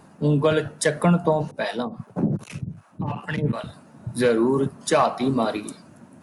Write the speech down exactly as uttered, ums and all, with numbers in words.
ਉਂਗਲ ਚੱਕਣ ਤੋਂ ਪਹਿਲਾਂ ਆਪਣੇ ਵੱਲ ਜ਼ਰੂਰ ਝਾਤੀ ਮਾਰੀਏ